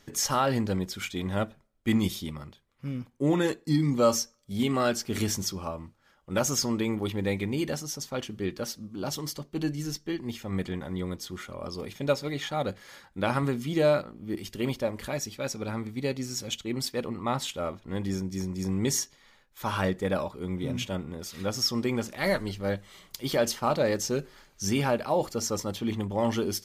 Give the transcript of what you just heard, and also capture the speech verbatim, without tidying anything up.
Zahl hinter mir zu stehen habe, bin ich jemand. Hm. Ohne irgendwas jemals gerissen zu haben. Und das ist so ein Ding, wo ich mir denke, nee, das ist das falsche Bild. Das, lass uns doch bitte dieses Bild nicht vermitteln an junge Zuschauer. Also ich finde das wirklich schade. Und da haben wir wieder, ich drehe mich da im Kreis, ich weiß, aber da haben wir wieder dieses Erstrebenswert und Maßstab, ne, diesen, diesen, diesen Missverhalt, der da auch irgendwie mhm. entstanden ist. Und das ist so ein Ding, das ärgert mich, weil ich als Vater jetzt sehe halt auch, dass das natürlich eine Branche ist,